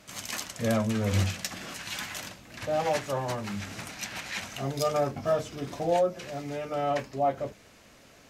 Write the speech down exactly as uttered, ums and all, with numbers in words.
Yeah, we're ready. Channels are on. I'm gonna press record and then uh, like a